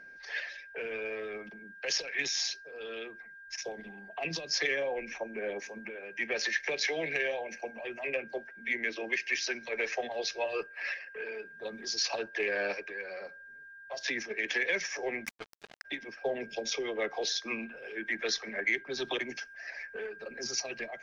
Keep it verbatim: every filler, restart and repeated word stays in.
äh, besser ist äh, vom Ansatz her und von der, von der Diversifikation her und von allen anderen Punkten, die mir so wichtig sind bei der Fondsauswahl, äh, dann ist es halt der, der passive E T F und aktive Fonds trotz höherer Kosten äh, die besseren Ergebnisse bringt. Äh, dann ist es halt der